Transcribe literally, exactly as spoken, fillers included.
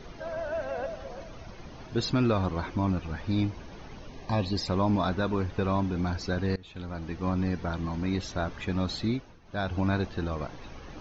بسم الله الرحمن الرحیم. عرض سلام و ادب و احترام به محضر شنوندگان برنامه سبکشناسی در هنر تلاوت.